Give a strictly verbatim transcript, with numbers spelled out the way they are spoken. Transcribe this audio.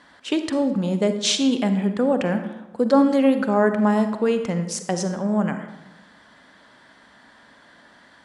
She told me that she and her daughter could only regard my acquaintance as an honor.